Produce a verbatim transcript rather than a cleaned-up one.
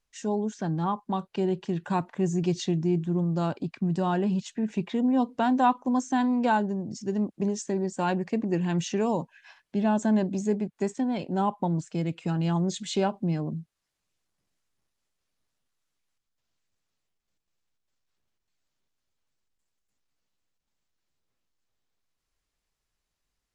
Bir şey olursa ne yapmak gerekir? Kalp krizi geçirdiği durumda ilk müdahale hiçbir fikrim yok. Ben de aklıma sen geldin. İşte dedim bilirse bilirse Aybüke bilir hemşire o. Biraz hani bize bir desene ne yapmamız gerekiyor? Hani yanlış bir şey yapmayalım.